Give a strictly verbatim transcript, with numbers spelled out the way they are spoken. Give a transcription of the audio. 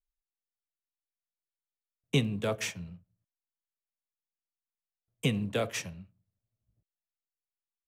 Induction. Induction.